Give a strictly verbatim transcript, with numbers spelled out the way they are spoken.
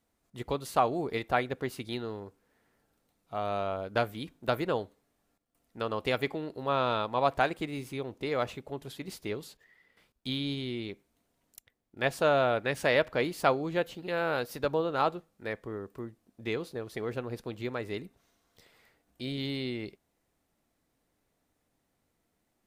de quando Saul, ele tá ainda perseguindo uh, Davi. Davi não. Não, não. Tem a ver com uma, uma batalha que eles iam ter, eu acho que contra os filisteus. E nessa, nessa época aí, Saul já tinha sido abandonado, né, por, por Deus, né? O Senhor já não respondia mais ele. E